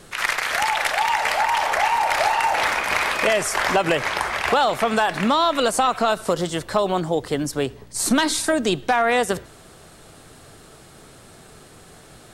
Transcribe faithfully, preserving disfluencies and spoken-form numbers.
Yes, lovely. Well, from that marvellous archive footage of Coleman Hawkins, we smash through the barriers of